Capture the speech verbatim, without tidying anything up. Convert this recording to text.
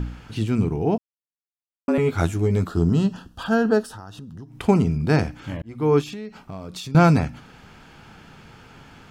기준으로 은행이 가지고 있는 금이 팔백사십육 톤인데 네. 이것이 어, 지난해